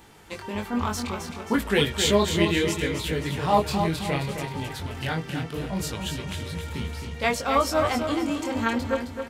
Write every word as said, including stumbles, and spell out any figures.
We've created short videos demonstrating how to use drama techniques with young people on socially inclusive themes. There's also an in-detail handbook